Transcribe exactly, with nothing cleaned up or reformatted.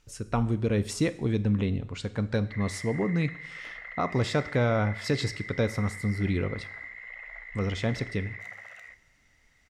Там выбирай все уведомления, потому что контент у нас свободный, а площадка всячески пытается нас цензурировать. Возвращаемся к теме.